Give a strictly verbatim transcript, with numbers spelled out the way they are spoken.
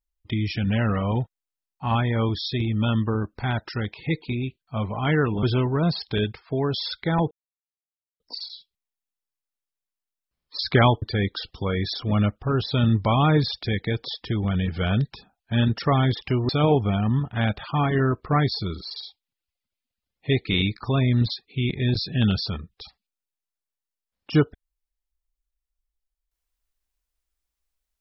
de Janeiro, I O C member Patrick Hickey of Ireland was arrested for scalp. Scalp takes place when a person buys tickets to an event and tries to sell them at higher prices. Hickey claims he is innocent. Japan